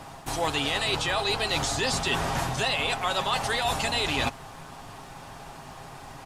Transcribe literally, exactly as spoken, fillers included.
Before the N H L even existed, they are the Montreal Canadiens.